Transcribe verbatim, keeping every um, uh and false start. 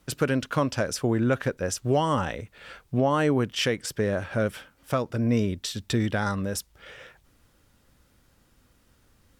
Let's put into context before we look at this. Why? Why would Shakespeare have felt the need to do down this